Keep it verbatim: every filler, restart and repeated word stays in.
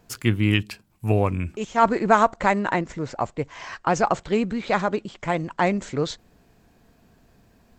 gewählt worden? Ich habe überhaupt keinen Einfluss auf die. Also auf Drehbücher habe ich keinen Einfluss.